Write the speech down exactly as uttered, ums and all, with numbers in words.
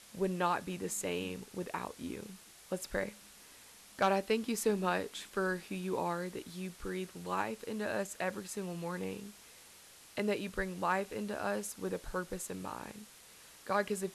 would not be the same without you. Let's pray. God, I thank you so much for who you are, that you breathe life into us every single morning, and that you bring life into us with a purpose in mind. God, because if